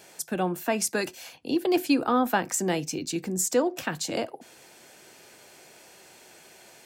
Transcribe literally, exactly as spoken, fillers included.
put on Facebook, even if you are vaccinated, you can still catch it.